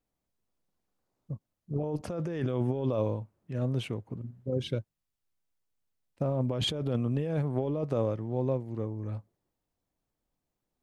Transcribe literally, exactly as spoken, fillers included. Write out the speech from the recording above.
Volta değil o, Vola o. Yanlış okudum. Başa. Tamam, başa döndüm. Niye? Vola da var. Vola vura vura.